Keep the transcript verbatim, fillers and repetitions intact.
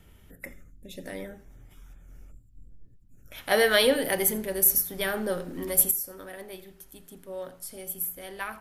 Ok, vegetariano. Vabbè, ma io ad esempio adesso studiando ne esistono veramente di tutti i tipi, tipo, cioè esiste latte